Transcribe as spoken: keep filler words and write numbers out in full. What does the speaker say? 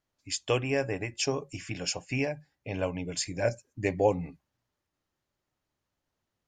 Historia, Derecho y Filosofía en la Universidad de Bonn.